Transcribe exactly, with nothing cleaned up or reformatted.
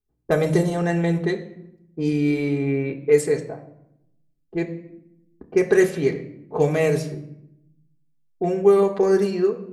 También tenía una en mente y es esta. ¿Qué, qué prefiere? ¿Comerse un huevo podrido